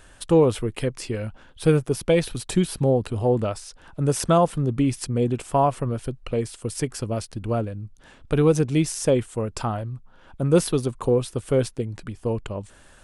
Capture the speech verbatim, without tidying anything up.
Stores were kept here, so that the space was too small to hold us, and the smell from the beasts made it far from a fit place for six of us to dwell in, but it was at least safe for a time, and this was of course the first thing to be thought of.